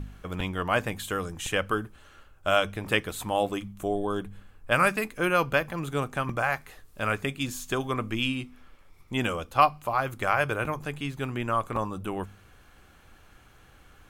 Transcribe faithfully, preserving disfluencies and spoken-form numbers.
Evan Ingram. I think Sterling Shepard uh, can take a small leap forward. And I think Odell Beckham's going to come back. And I think he's still going to be, you know, a top five guy, but I don't think he's going to be knocking on the door.